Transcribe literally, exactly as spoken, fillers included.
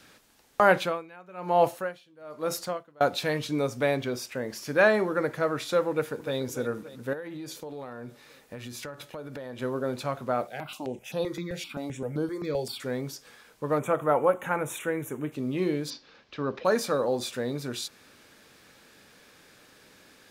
All right, y'all, now that I'm all freshened up, let's talk about changing those banjo strings. Today, we're going to cover several different things that are very useful to learn as you start to play the banjo. We're going to talk about actual changing your strings, removing the old strings. We're going to talk about what kind of strings that we can use to replace our old strings. There's